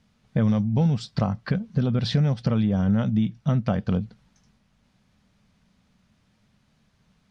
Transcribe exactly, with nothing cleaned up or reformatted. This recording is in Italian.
È una bonus track della versione australiana di Untitled.